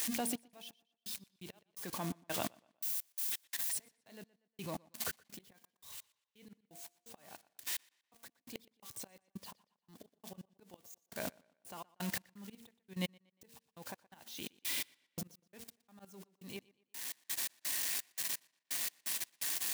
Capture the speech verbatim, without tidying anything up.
dass ich wahrscheinlich wieder rausgekommen wäre. Sexuelle Belästigung, künstlicher Koch, jeden Ruf feiert, künstliche Hochzeiten, Taten oder runde Geburtstage. Darauf ankam, rief der König Stefano Catenacci. zweitausendzwölf kam er sogar in